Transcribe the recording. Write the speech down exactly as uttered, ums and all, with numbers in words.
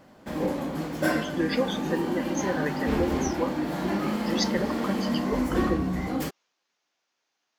Plus de gens se familiarisèrent avec la bonne foi, jusqu'alors pratiquement inconnue.